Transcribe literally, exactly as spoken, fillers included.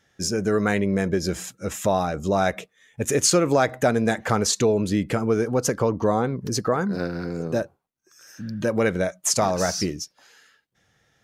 the remaining members of, of five. Like it's it's sort of like done in that kind of Stormzy kind of, what's that called? Grime? Is it grime? Uh, that that whatever that style yes. of rap is.